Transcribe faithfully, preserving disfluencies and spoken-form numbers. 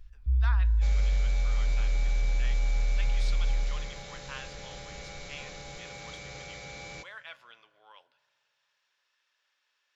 that is going to do it for our time together today. Thank you so much for joining me for it, as always, and may the Force be with you wherever in the world